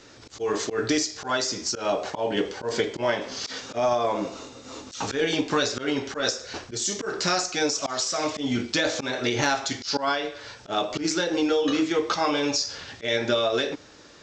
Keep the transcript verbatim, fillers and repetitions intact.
for for this price, it's uh, probably a perfect wine. Um, very impressed, very impressed. The Super Tuscans are something you definitely have to try. Uh, please let me know, leave your comments, and uh, let me